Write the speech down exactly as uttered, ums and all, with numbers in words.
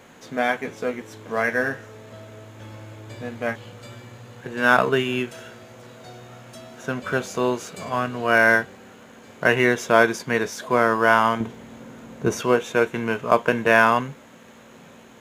Smack it so it gets brighter. Then back. I did not leave some crystals on where right here, so I just made a square around the switch so it can move up and down.